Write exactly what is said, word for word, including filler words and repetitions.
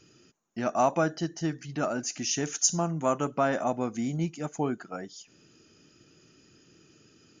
Er arbeitete wieder als Geschäftsmann, war dabei aber wenig erfolgreich.